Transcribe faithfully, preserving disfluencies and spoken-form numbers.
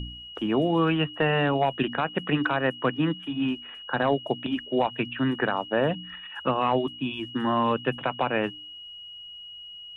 știu, este o aplicație prin care părinții care au copii cu afecțiuni grave, autism, tetraparez,